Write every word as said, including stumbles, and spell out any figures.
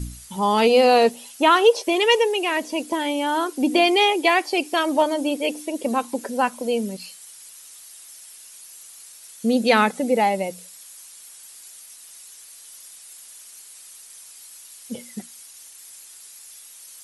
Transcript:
Hayır. Ya hiç denemedin mi gerçekten ya? Bir dene, gerçekten bana diyeceksin ki bak bu kız haklıymış. Midye artı bira, evet.